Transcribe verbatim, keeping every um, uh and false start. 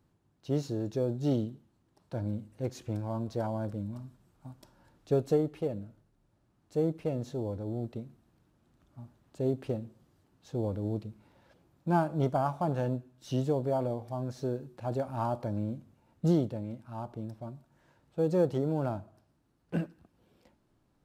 其实就 z 等于 x 平方加 y 平方啊，就这一片了。这一片是我的屋顶啊，这一片是我的屋顶。那你把它换成极坐标的方式，它就 r 等于 z 等于 r 平方。所以这个题目呢，